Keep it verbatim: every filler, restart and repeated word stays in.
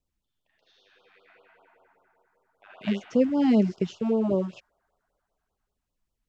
El tema del que yo